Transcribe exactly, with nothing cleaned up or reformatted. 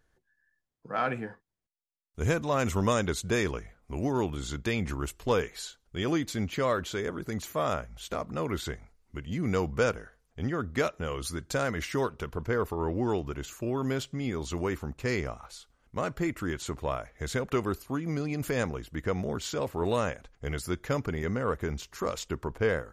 We're out of here. The headlines remind us daily, the world is a dangerous place. The elites in charge say everything's fine, stop noticing. But you know better. And your gut knows that time is short to prepare for a world that is four missed meals away from chaos. My Patriot Supply has helped over three million families become more self-reliant and is the company Americans trust to prepare.